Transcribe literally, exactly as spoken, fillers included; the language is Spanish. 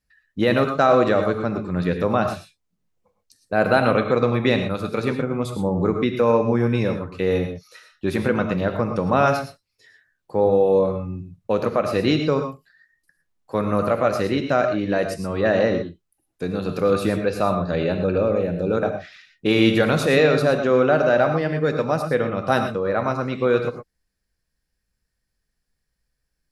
Y en octavo ya fue cuando conocí a Tomás. La verdad no recuerdo muy bien, nosotros siempre fuimos como un grupito muy unido porque yo siempre mantenía con Tomás, con otro parcerito, con otra parcerita y la exnovia de él. Entonces nosotros siempre estábamos ahí dando lora y dando lora. Y yo no sé, o sea, yo la verdad era muy amigo de Tomás, pero no tanto, era más amigo de otro